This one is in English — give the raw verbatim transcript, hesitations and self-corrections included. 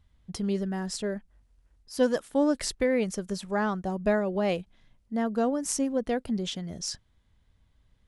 to me the master, so that full experience of this round thou bear away. Now go and see what their condition is.